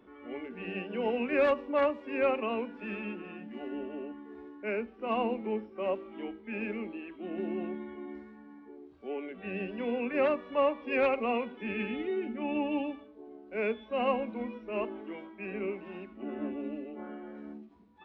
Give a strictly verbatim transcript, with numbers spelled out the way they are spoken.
Un vigno le asmasiarau tio, e saldo sapio pilnivo. Un vigno le asmasiarau tio, e saldo sapio pilnivo.